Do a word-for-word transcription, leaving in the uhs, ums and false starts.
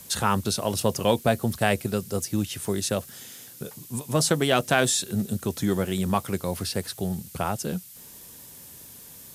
schaamtes, alles wat er ook bij komt kijken, dat, dat hield je voor jezelf. Was er bij jou thuis een, een cultuur waarin je makkelijk over seks kon praten?